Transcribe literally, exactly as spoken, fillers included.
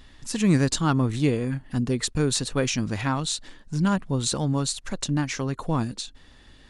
Considering the time of year and the exposed situation of the house, the night was almost preternaturally quiet.